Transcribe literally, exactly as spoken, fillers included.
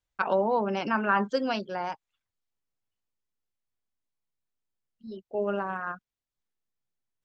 โอ้แนะนำร้านจึ้งมาอีกแล้วหมี่โกลา